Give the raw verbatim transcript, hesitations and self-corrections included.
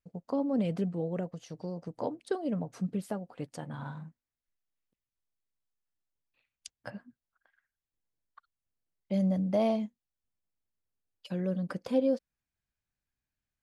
그 껌은 애들 먹으라고 주고 그 껌종이를 막 분필 싸고 그랬잖아. 그- 그랬는데 결론은 그 테리우스